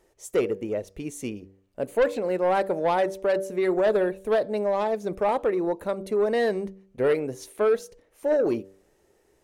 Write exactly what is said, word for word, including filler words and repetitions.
stated the S P C. Unfortunately, the lack of widespread severe weather threatening lives and property will come to an end during this first full week